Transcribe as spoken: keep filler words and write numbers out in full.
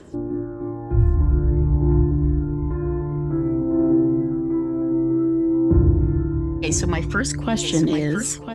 Okay, so my first question is,